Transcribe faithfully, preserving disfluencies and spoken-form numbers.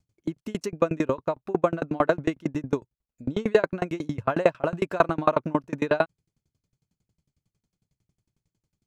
ಇತ್ತೀಚೆಗೆ ಬಂದಿರೋ ಕಪ್ಪು ಬಣ್ಣದ ಮಾಡೆಲ್ ಬೇಕಿದ್ದಿದ್ದು. ನೀವ್ಯಾಕೆ ನಂಗೆ ಈ ಹಳೆ ಹಳದಿ ಕಾರ್ನ ಮಾರಕ್ ನೋಡ್ತಿದ್ದೀರಾ?